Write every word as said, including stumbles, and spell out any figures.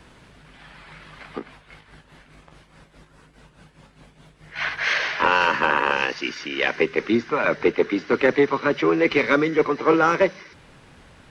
Ah, sì, sì, avete visto? Avete visto che avevo ragione, che era meglio controllare?